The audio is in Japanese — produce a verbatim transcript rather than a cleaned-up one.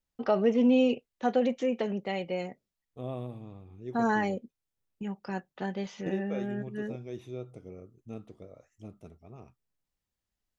なんか無事にたどり着いたみたいで、ああ、よかったよかった。はい。よかったです。姉妹妹さんが一緒だったから、なんとかなったのかな。